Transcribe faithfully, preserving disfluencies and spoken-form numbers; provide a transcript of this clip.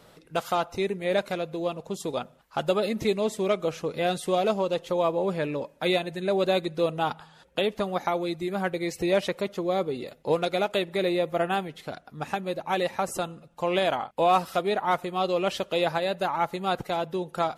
dhakhaatiir meelo kala duwan ku sugan. haddaba intii noo suura gasho ee aan su'aalahooda jawaabo u helo ayaan idinla wadaagi doonaa. qaybtan waxaa weydiimaha dhagaystayaasha ka jawaabaya oo nagala qaybgelaya barnaamijka Maxamed Cali Xasan Kolera oo ah khabiir caafimaad oo la shaqeeya hay'adda caafimaadka adduunka